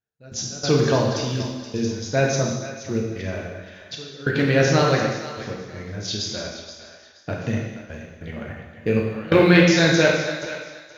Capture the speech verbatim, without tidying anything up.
That's that's what we call teasing business. That's something that's really, uh, it's really irking me. That's not like a conflict thing. That's just a a thing. But anyway, it'll it'll make sense after